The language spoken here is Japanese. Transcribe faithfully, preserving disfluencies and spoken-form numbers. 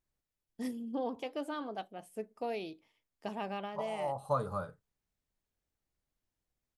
もうお客さんもだからすっごいガラガラああ、で、はいはい。